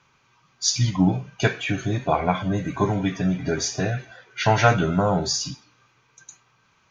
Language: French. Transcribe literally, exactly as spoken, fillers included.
Sligo, capturé par l'armée des colons britanniques d'Ulster, changea de main aussi.